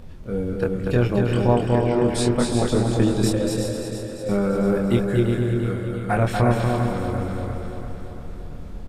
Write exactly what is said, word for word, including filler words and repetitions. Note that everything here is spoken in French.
Euh, T'as plus cage dans trois, je sais pas comment ça va payer de euh, et que à la fin,